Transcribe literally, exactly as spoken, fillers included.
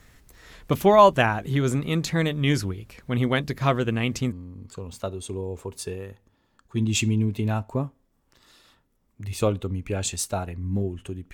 Before all that, he was an intern at Newsweek when he went to cover the nineteen... Sono stato solo forse quindici minuti in acqua. Di solito mi piace stare molto di più.